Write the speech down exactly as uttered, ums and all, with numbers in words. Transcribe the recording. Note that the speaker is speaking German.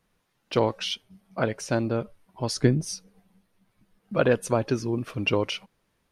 George Alexander Hoskins war der zweite Sohn von George